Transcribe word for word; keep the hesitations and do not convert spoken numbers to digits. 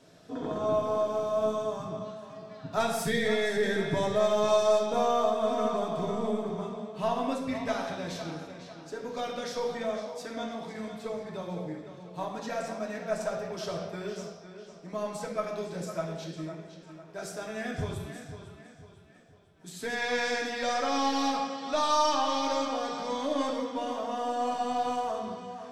Asir balalar hamımız bir dahileşmiyor. Sen bu kardeş okuyor, sen ben okuyum, sen bir daha okuyum. Hamı cihazın beni hep vesati boşalttınız. İmam Hüseyin bakı da o destanı içiydi. Destanı neye pozdunuz? Hüseyin yaralarıma kurban